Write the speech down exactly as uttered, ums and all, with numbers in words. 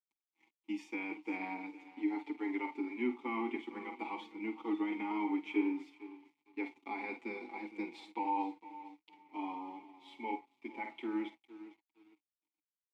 he said that you have to bring it up to the new code. You have to bring up the house to the new code right now, which is you have to, I had to I have to install uh, smoke detectors